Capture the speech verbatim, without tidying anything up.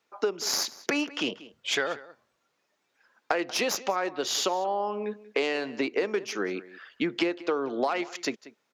them speaking. Sure. I, just by the song and the imagery, you get their life together.